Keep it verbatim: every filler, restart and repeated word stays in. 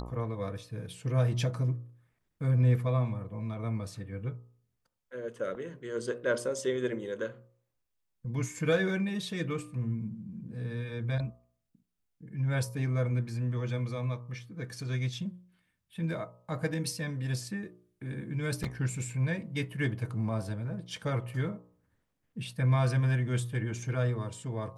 kuralı var. İşte sürahi çakıl örneği falan vardı. Onlardan bahsediyordu. Evet abi. Bir özetlersen sevinirim yine de. Bu sürahi örneği şey dostum, e, ben üniversite yıllarında bizim bir hocamız anlatmıştı da kısaca geçeyim. Şimdi a- akademisyen birisi e, üniversite kürsüsüne getiriyor bir takım malzemeler, çıkartıyor. İşte malzemeleri gösteriyor. Sürahi var, su var,